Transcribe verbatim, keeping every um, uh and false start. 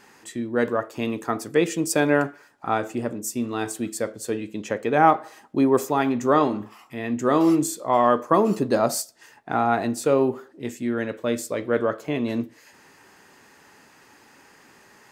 to Red Rock Canyon Conservation Center. Uh, if you haven't seen last week's episode, you can check it out. We were flying a drone, and drones are prone to dust. Uh, and so if you're in a place like Red Rock Canyon,